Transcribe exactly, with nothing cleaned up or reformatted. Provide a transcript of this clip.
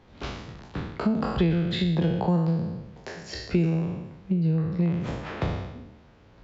Как приручить дракона? Зацепила. Видеоклип.